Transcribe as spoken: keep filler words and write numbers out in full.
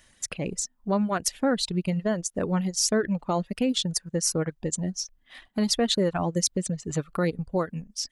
this case, one wants first to be convinced that one has certain qualifications for this sort of business, and especially that all this business is of great importance,